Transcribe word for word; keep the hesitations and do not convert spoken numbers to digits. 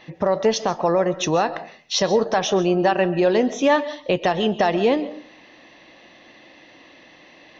protesta koloretsuak, segurtasun indarren biolentzia eta agintarien